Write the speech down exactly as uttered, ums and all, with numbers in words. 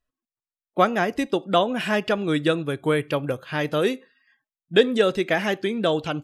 Quảng Ngãi tiếp tục đón hai trăm người dân về quê trong đợt hai tới. Đến giờ thì cả hai tuyến đầu thành